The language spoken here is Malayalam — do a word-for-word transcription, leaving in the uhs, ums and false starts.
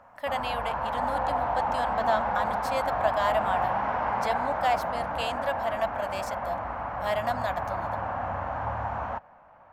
ഘടനയുടെ ഇരുന്നൂറ്റി മുപ്പത്തി ഒൻപതാം അനുച്ഛേദ പ്രകാരമാണ് ജമ്മു കാശ്മീർ കേന്ദ്രഭരണ പ്രദേശത്ത് ഭരണം നടത്തുന്നത്.